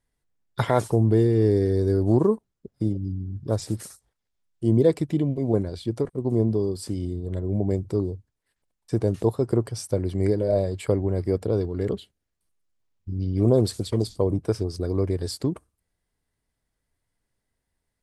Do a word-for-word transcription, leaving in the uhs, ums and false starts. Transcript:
Ajá, con B de burro y así. Y mira que tiene muy buenas. Yo te recomiendo si en algún momento se te antoja, creo que hasta Luis Miguel ha hecho alguna que otra de boleros. Y una de mis canciones favoritas es La Gloria eres tú.